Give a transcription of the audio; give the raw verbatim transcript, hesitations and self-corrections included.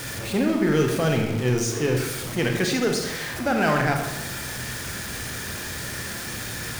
You know what would be really funny is if, you know, because she lives about an hour and a half